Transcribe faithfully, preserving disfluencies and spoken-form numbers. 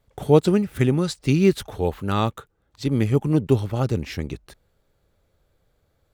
كھوژوٕنۍ film ٲس تیژ خوفناک ز مےٚ ہیوٚک نہٕ دۄہ وادن شونگِتھ ۔